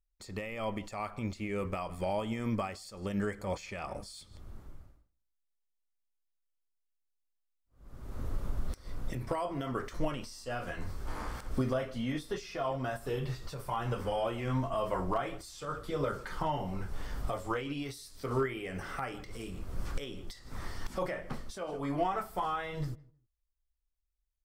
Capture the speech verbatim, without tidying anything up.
Today I'll be talking to you about volume by cylindrical shells. In problem number twenty-seven, we'd like to use the shell method to find the volume of a right circular cone of radius three and height eight. Okay, so we want to find